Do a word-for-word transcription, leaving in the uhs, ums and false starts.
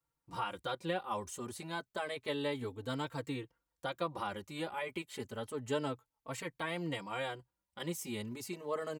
भारतांतल्या आउटसोर्सिंगांत ताणें केल्ल्या योगदाना खातीर ताका भारतीय आयटी क्षेत्राचो जनक अशें टायम नेमाळ्यान आनी सीएनबीसीन वर्णन